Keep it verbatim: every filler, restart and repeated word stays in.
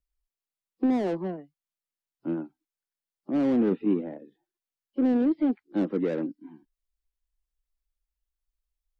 No, why? Uh, I wonder if he has. You mean you think... Oh, forget him.